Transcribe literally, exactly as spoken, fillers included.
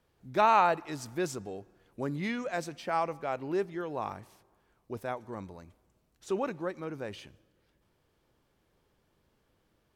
God is visible when you, as a child of God, live your life without grumbling. So what a great motivation.